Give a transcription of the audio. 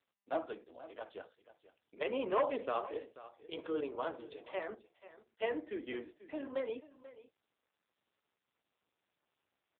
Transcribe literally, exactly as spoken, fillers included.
Nothing. Many novice artists, including ones in Japan, tend to use too many